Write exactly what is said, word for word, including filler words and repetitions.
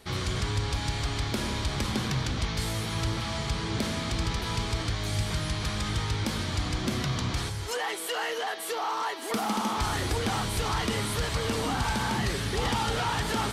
They say that time flies, but our time is slipping away.